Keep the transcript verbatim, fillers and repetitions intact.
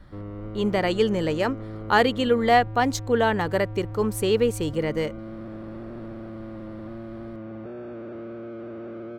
இந்த ரயில் நிலையம் அருகிலுள்ள பஞ்ச்குலா நகரத்திற்கும் சேவை செய்கிறது.